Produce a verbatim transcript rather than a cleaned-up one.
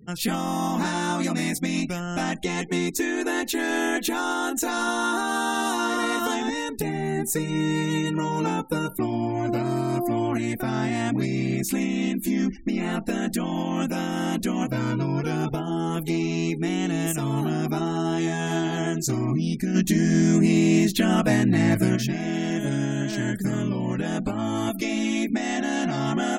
I'll show how you'll miss me, but get me to the church on time. If I am dancing, roll up the floor, the floor. If I am whistling, fume me out the door, the door. The Lord above gave man an arm of iron, so he could do his job and never, never shirk. The Lord above gave man an arm of